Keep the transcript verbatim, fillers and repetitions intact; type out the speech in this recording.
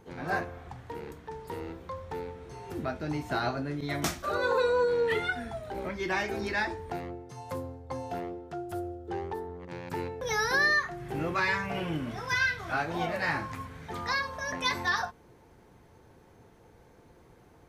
Anak. Bạn tôi đi sợ bạn tôi đi em. Con gì đây, con gì đây? Ngựa. Ngựa băng. Ngựa băng. Rồi con gì nữa nè? Con con cá sấu.